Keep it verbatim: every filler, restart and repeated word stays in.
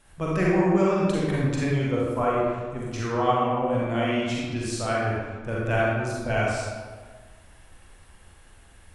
But they were willing to continue the fight if Geronimo and Naichi decided that that was best.